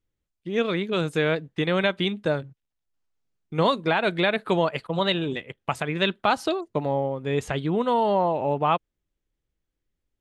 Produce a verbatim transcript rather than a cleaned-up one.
Qué rico, se ve- tiene buena pinta. No, claro, claro, es como, es como del, para salir del paso, como de desayuno o va.